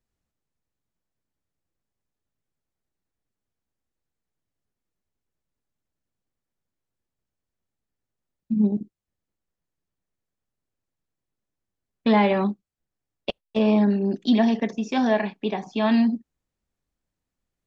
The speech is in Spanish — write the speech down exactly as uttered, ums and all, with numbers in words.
Ujú. Claro. Em, y los ejercicios de respiración.